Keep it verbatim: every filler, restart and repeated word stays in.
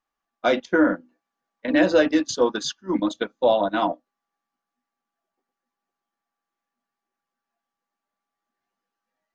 I turned, and as I did so, the screw must have fallen out.